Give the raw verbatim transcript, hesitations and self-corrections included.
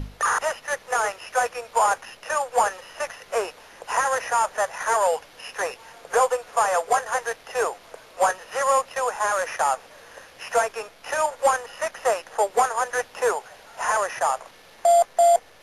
District nine, striking blocks two one six eight, Harrishoff at Harold Street. Building fire one hundred two, one oh two Harrishoff. Striking two one six eight for one hundred two Harrishoff.